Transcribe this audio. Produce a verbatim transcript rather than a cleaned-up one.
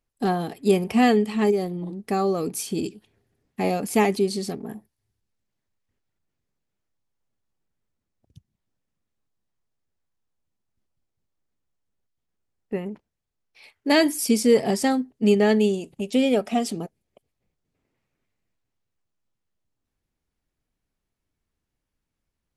呃，眼看他人高楼起，还有下一句是什么？对，那其实呃，像你呢，你你最近有看什么？